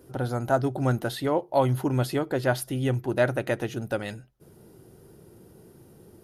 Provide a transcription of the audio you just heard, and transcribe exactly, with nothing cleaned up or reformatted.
presentar documentació o informació que ja estigui en poder d'aquest Ajuntament.